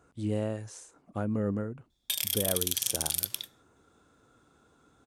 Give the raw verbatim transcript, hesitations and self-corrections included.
Yes, I murmured. Very sad.